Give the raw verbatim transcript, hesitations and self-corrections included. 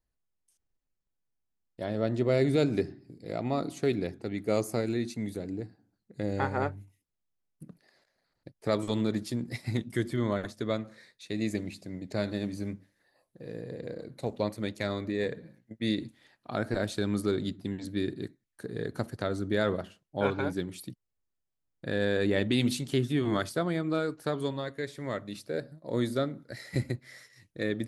Yani bence baya güzeldi. E, ama şöyle tabii Galatasaraylılar için güzeldi. E, Aha. Trabzonlar için kötü bir maçtı. Ben şeyde izlemiştim. Bir tane bizim e, toplantı mekanı diye bir arkadaşlarımızla gittiğimiz bir e, kafe tarzı bir yer var. Orada Aha. izlemiştik. E, yani benim için keyifli bir maçtı ama yanımda Trabzonlu arkadaşım vardı işte. O yüzden e, bir